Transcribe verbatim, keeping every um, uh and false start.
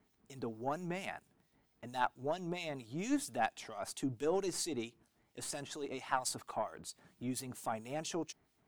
into one man. And that one man used that trust to build a city, essentially a house of cards, using financial